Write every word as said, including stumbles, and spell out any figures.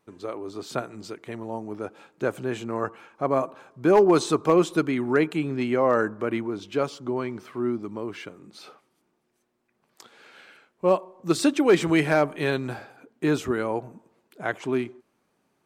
That was a sentence that came along with a definition. Or how about, Bill was supposed to be raking the yard, but he was just going through the motions. Well, the situation we have in Israel, actually